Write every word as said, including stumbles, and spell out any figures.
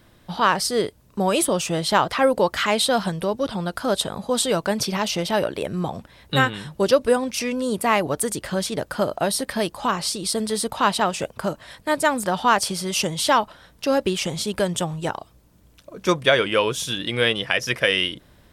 话是某一所学校它如果开设很多不同的课程，或是有跟其他学校有联盟，那我就不用拘泥在我自己科系的课，而是可以跨系甚至是跨校选课。那这样子的话，其实选校就会比选系更重要，就比较有优势，因为你还是可以